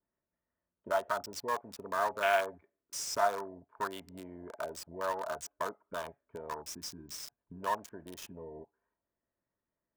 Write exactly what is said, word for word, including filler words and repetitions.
G'day punters, welcome to the mailbag sale preview as well as Oakbank Girls. This is non-traditional